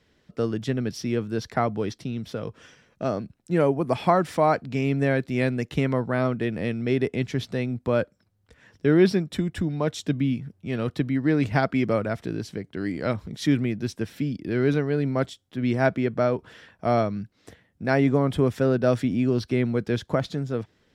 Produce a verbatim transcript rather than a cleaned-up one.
the legitimacy of this Cowboys team. So, um, you know, with the hard-fought game there at the end, they came around and, and made it interesting, but there isn't too too much to be, you know, to be really happy about after this victory. Oh, excuse me, this defeat. There isn't really much to be happy about. Um, now you go into a Philadelphia Eagles game where there's questions of